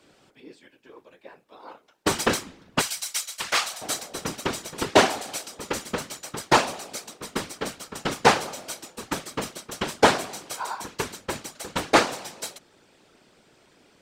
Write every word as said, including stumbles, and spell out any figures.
It'd be easier to do it, but again, bottom.